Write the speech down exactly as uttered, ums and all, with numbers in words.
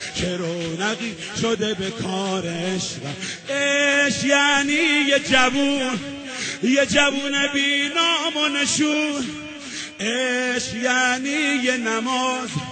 که رونقی شده به کارش. عشق یعنی یه جوون، یه جوون بی نام و نشون. عشق یعنی یه نماز